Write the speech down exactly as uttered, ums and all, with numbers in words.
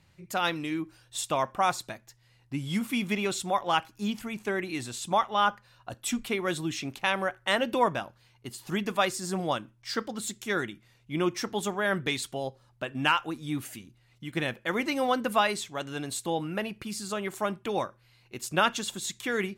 big-time new star prospect. The Eufy Video Smart Lock E three thirty is a smart lock, a two K resolution camera, and a doorbell. It's three devices in one, triple the security. You know triples are rare in baseball, but not with Eufy. You can have everything in one device rather than install many pieces on your front door. It's not just for security,